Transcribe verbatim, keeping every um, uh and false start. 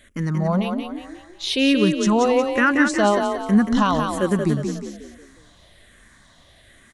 In the morning, she with joy found herself in the palace of the Beast.